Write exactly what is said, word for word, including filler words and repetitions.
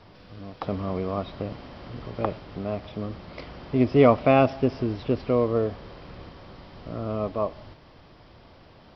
Somehow we lost it. Go back to maximum. You can see how fast this is, just over uh, about